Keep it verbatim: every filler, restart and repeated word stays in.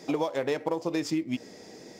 ആലുവ എടയപ്പുറം സ്വദേശി